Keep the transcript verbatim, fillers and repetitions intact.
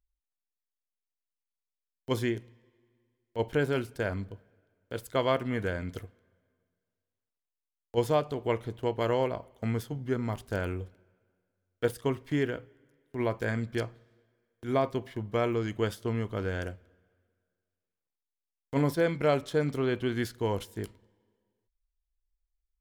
Così ho preso il tempo per scavarmi dentro. Ho usato qualche tua parola come subbio e martello per scolpire sulla tempia il lato più bello di questo mio cadere. Sono sempre al centro dei tuoi discorsi.